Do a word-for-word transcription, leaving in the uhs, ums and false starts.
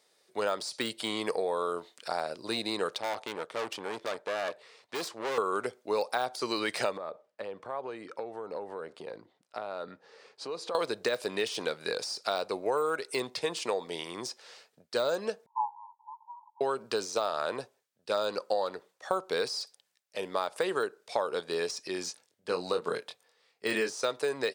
when I'm speaking or uh, leading or talking or coaching or anything like that, this word will absolutely come up, and probably over and over again. Um, so let's start with the definition of this. Uh, the word intentional means done or design, done on purpose. And my favorite part of this is deliberate. It is something that